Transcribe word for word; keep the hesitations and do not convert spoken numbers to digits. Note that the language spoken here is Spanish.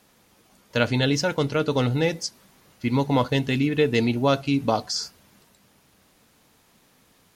Tras finalizar contrato con los Nets, firmó como agente libre de Milwaukee Bucks.